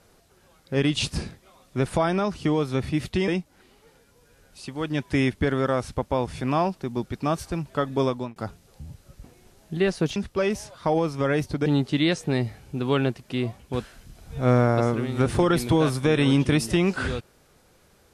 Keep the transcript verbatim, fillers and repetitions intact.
reached the final. He was the fifteenth. Сегодня ты в первый раз попал в финал. Ты был пятнадцатым. Как была гонка? Лес очень place. How was the race today? Очень интересный, довольно-таки вот. Uh, the forest was very interesting.